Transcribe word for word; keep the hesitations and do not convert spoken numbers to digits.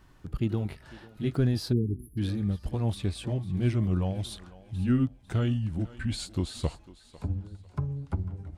Je prie donc les connaisseurs d'excuser ma prononciation, mais je me lance. Yeux Kaivo Pustosa.